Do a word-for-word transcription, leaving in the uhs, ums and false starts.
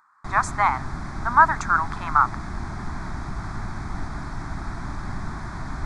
Just then, the mother turtle came up.